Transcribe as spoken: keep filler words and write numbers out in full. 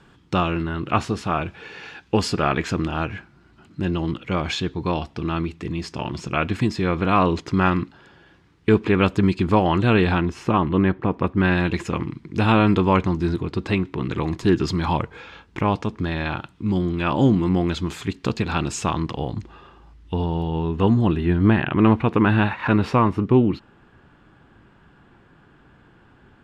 alltså så här, och sådär liksom när, när någon rör sig på gatorna mitt inne i stan och sådär. Det finns ju överallt, men jag upplever att det är mycket vanligare i Härnösand. Och när jag pratat med liksom, det här har ändå varit något som jag har tänkt på under lång tid och som jag har pratat med många om och många som har flyttat till Härnösand om. Och de håller ju med. Men när man pratar med Härnösandsbor